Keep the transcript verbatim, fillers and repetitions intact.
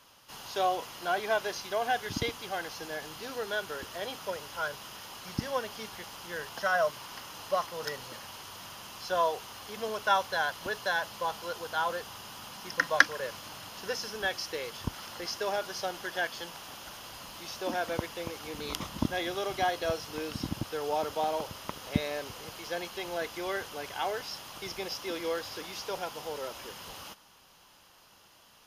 So now you have this, you don't have your safety harness in there, and do remember at any point in time, you do want to keep your, your child buckled in here. So even without that, with that, buckle it, without it, keep them buckled in. So this is the next stage. They still have the sun protection. You still have everything that you need. Now your little guy does lose their water bottle, and if he's anything like your, like ours, he's going to steal yours, so you still have the holder up here.